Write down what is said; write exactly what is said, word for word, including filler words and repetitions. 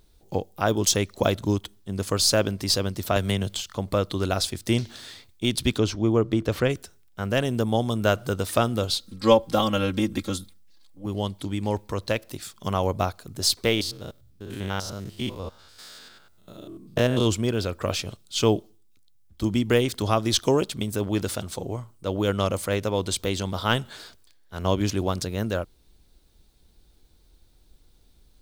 or I will say quite good in the first seventy, seventy-five minutes compared to the last fifteen, it's because we were a bit afraid. And then in the moment that the defenders drop down a little bit because we want to be more protective on our back, the space, uh, uh, then those meters are crucial. So to be brave, to have this courage, means that we defend forward, that we are not afraid about the space on behind. And obviously, once again, there are